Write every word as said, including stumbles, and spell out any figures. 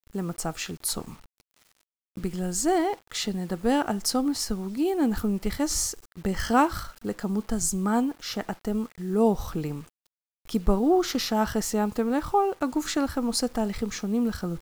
למצב של צום. בגלל זה, כשנדבר על צום לסירוגין, אנחנו נתייחס בהכרח לכמות הזמן שאתם לא אוכלים. כי ברור ששעה אחרי סיימתם לאכול, הגוף שלכם עושה תהליכים שונים לחלוטין.